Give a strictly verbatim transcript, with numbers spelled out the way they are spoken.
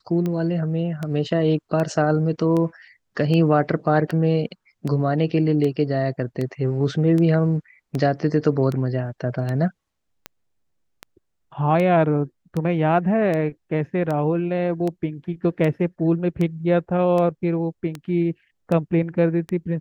School वाले हमें हमेशा एक बार साल में तो कहीं वाटर पार्क में घुमाने के लिए लेके जाया करते थे। उसमें भी हम जाते थे तो बहुत मजा आता था, है ना। हाँ यार, तुम्हें याद है कैसे राहुल ने वो पिंकी को कैसे पूल में फेंक दिया था और फिर वो पिंकी कंप्लेन कर दी थी